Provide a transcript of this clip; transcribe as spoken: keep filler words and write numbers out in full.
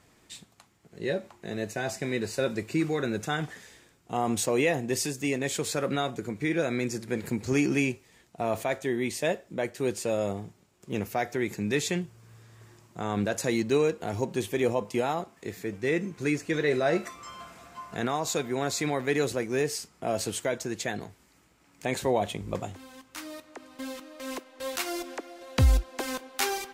Yep, and it's asking me to set up the keyboard and the time. Um, so yeah, this is the initial setup now of the computer. That means it's been completely uh, factory reset back to its uh, you know factory condition. Um, that's how you do it. I hope this video helped you out. If it did, please give it a like. And also, if you want to see more videos like this, uh, subscribe to the channel. Thanks for watching. Bye-bye.